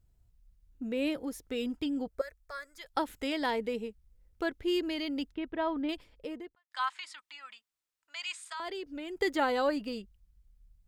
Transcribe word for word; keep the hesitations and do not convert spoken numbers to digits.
में उस पेंटिंग उप्पर पंज हफ्ते लाए दे हे, पर फ्ही मेरे निक्के भ्राऊ ने एह्दे पर काफी सु'ट्टी ओड़ी। मेरी सारी मेह्नत जाया होई गेई।